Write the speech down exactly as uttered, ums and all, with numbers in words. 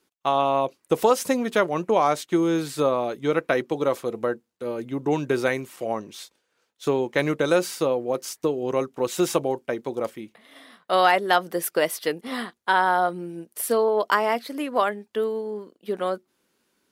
Uh, the first thing which I want to ask you is, uh, you're a typographer, but uh, you don't design fonts. So can you tell us uh, what's the overall process about typography? Oh, I love this question. Um, so I actually want to, you know,